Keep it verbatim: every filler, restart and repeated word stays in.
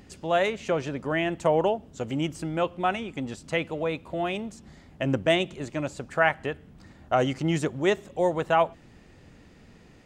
Display shows you the grand total. So if you need some milk money, you can just take away coins and the bank is going to subtract it. Uh, you can use it with or without